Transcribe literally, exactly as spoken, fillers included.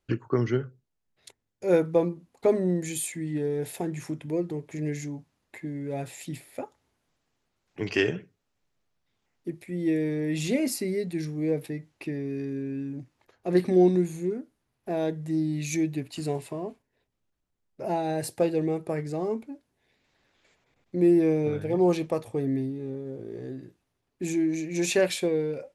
Du coup, comme jeu? Euh, ben, comme je suis euh, fan du football, donc je ne joue que à FIFA. Ok. Et puis euh, j'ai essayé de jouer avec, euh, avec mon neveu à des jeux de petits-enfants, à Spider-Man par exemple. Mais euh, Ouais. vraiment, j'ai pas trop aimé. Euh, je, je- je cherche euh,